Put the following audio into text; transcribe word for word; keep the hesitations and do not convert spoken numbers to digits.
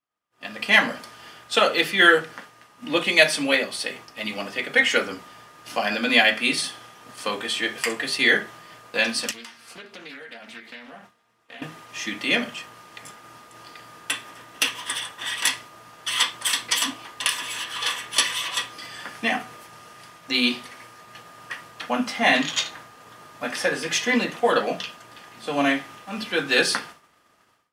and the camera. So if you're looking at some whales, say, and you want to take a picture of them, find them in the eyepiece, focus your focus here, then simply flip the mirror down to your camera and shoot the image. Now, the one ten, like I said, is extremely portable. So when I unthread this,